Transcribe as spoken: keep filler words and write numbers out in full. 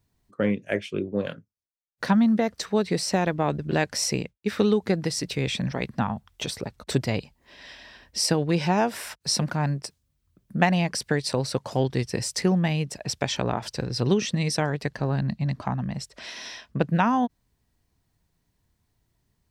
Ukraine actually win. Coming back to what you said about the Black Sea, if we look at the situation right now, just like today, so we have some kind, many experts also called it a stalemate, especially after the Zaluzhnyi's article in, in Economist. But now